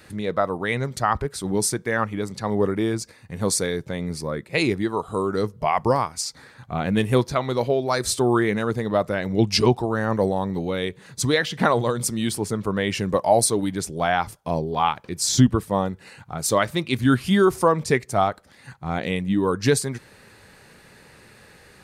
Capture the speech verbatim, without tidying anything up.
me about a random topic. So we'll sit down. He doesn't tell me what it is. And he'll say things like, hey, have you ever heard of Bob Ross? Uh, and then he'll tell me the whole life story and everything about that. And we'll joke around along the way. So we actually kind of learn some useless information, but also we just laugh a lot. It's super fun. Uh, so I think if you're here from TikTok uh, and you are just interested,